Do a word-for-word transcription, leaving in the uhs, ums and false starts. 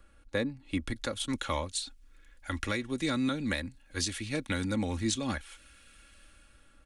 Then he picked up some cards and played with the unknown men as if he had known them all his life.